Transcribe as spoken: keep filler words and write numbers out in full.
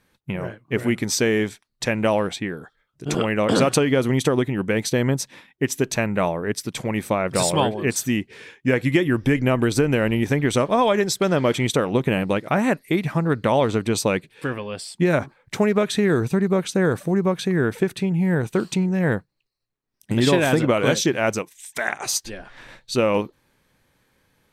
You know, right, if right. we can save ten dollars here, the twenty dollars. I'll tell you guys, when you start looking at your bank statements, it's the ten dollars, it's the twenty-five dollars. It's, it's the, like you get your big numbers in there and then you think to yourself, oh, I didn't spend that much. And you start looking at it like, I had eight hundred dollars of just like frivolous. Yeah. twenty bucks here, thirty bucks there, forty bucks here, fifteen here, thirteen there. And that you don't think about it. That shit adds up fast. Yeah. So